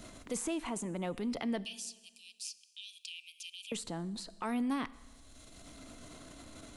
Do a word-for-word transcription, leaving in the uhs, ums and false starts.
The safe hasn't been opened, and the best of the goods, all the diamonds and other stones, are in that.